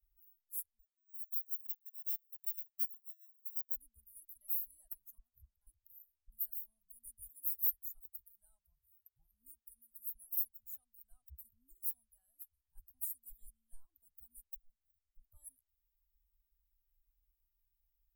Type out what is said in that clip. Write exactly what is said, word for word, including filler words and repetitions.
L'idée de la charte de l'arbre, c'est quand même pas l'idée. C'est Nathalie Bollier qui l'a fait avec Jean-Luc Roublé. Nous avons délibéré sur cette charte de l'arbre en août deux mille dix-neuf. C'est une charte de l'arbre qui nous engage à considérer l'arbre comme étant non pas un